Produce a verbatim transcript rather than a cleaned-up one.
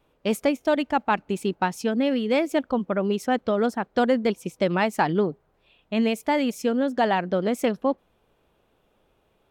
Esta histórica participación evidencia el compromiso de todos los actores del sistema de salud. En esta edición, los galardones se enfocan